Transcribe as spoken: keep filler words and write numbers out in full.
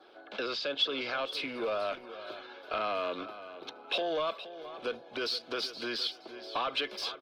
is essentially how to uh, um, pull up the, this this this object